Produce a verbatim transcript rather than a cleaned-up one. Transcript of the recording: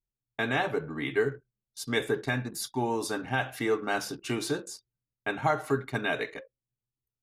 An avid reader, Smith attended schools in Hatfield, Massachusetts, and Hartford, Connecticut.